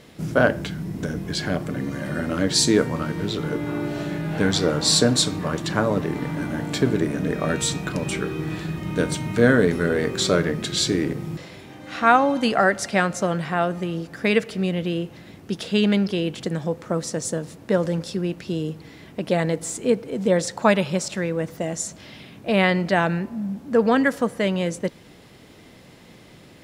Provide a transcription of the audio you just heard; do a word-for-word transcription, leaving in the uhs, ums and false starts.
effect that is happening there, and I see it when I visit it. There's a sense of vitality and activity in the arts and culture that's very, very exciting to see. How the Arts Council and how the creative community became engaged in the whole process of building Q E P, again, it's, it, it, there's quite a history with this. And um, the wonderful thing is that